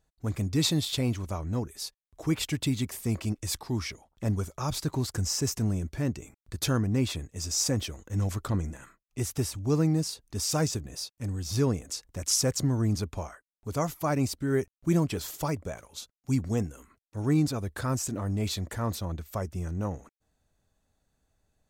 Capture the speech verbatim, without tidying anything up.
When conditions change without notice, quick strategic thinking is crucial. And with obstacles consistently impending, determination is essential in overcoming them. It's this willingness, decisiveness, and resilience that sets Marines apart. With our fighting spirit, we don't just fight battles, we win them. Marines are the constant our nation counts on to fight the unknown.